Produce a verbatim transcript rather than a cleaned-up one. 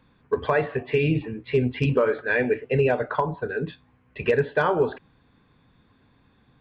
Replace the T's in Tim Tebow's name with any other consonant to get a Star Wars.